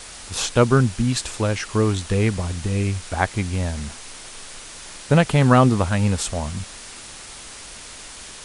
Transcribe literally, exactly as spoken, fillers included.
The stubborn beast flesh grows day by day back again. Then I came round to the hyena swan.